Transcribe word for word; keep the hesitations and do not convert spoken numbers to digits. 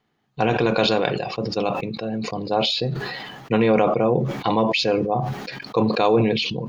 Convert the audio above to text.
Ara que la casa vella fa tota la pinta d'enfonsar-se, no n'hi haurà prou amb observar com cauen els murs.